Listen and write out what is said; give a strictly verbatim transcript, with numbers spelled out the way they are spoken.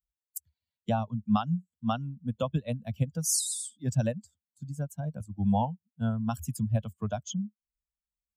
Ja, und Mann, Mann mit Doppel-N erkennt das ihr Talent zu dieser Zeit, also Gaumont, äh, macht sie zum Head of Production